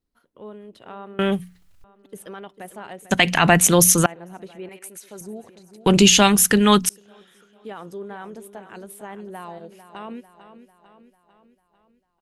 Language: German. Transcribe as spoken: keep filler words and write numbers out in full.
und ähm, ist immer noch besser, als direkt arbeitslos zu sein. Das habe ich wenigstens versucht und die Chance genutzt. Ja, und so nahm das dann alles seinen Lauf. Ähm,